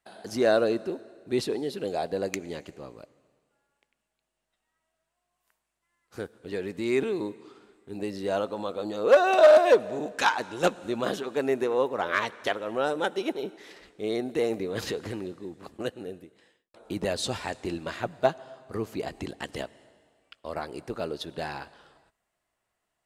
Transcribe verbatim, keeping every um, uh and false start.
ziarah itu besoknya sudah nggak ada lagi penyakit wabak. Jadi tiru, nanti ziarah ke makamnya, weh buka, lep dimasukkan nanti, oh kurang ajar kan mati gini, ente yang dimasukkan ke kuburan nanti. Idza sahhatil mahabbah rufi'atil adab. Orang itu kalau sudah